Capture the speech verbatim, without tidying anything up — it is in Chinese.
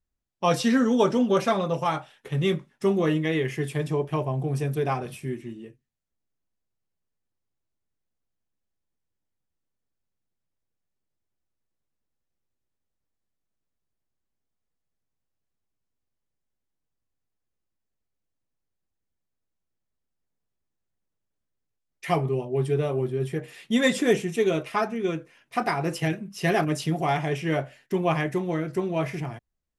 哦，其实如果中国上了的话，肯定中国应该也是全球票房贡献最大的区域之一。差不多，我觉得，我觉得确，因为确实这个他这个他打的前前两个情怀还是中国还中国人中国市场。